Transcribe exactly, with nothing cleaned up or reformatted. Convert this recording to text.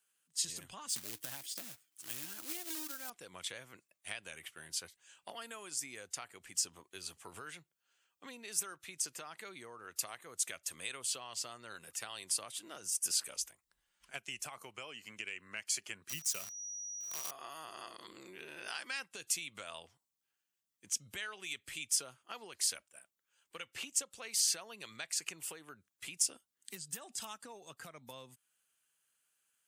It's just yeah. impossible with the half staff. Yeah, we haven't ordered out that much. I haven't had that experience. All I know is the uh, taco pizza is a perversion. I mean, is there a pizza taco? You order a taco, it's got tomato sauce on there and Italian sauce. No, it's disgusting. At the Taco Bell, you can get a Mexican pizza. Um, I'm at the T-Bell. It's barely a pizza. I will accept that. But a pizza place selling a Mexican-flavored pizza? Is Del Taco a cut above?